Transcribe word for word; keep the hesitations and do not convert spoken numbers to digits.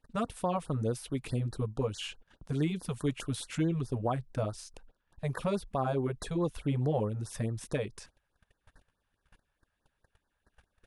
Not far from this we came to a bush, the leaves of which were strewn with a white dust, and close by were two or three more in the same state.